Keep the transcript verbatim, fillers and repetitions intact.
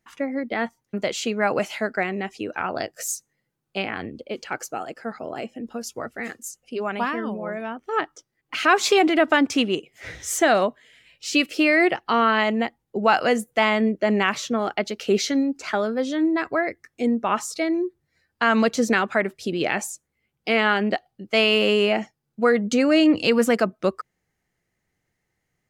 after her death that she wrote with her grandnephew, Alex. And it talks about like her whole life in post-war France, if you want to wow. hear more about that. How she ended up on T V. So she appeared on what was then the National Education Television Network in Boston, um, which is now part of P B S. And they were doing, it was like a book